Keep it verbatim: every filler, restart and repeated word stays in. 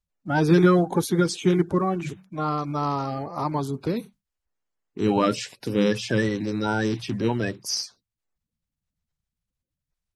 Mas ele eu consigo assistir ele por onde? Na, na Amazon tem? Eu acho que tu vai achar ele na H B O Max.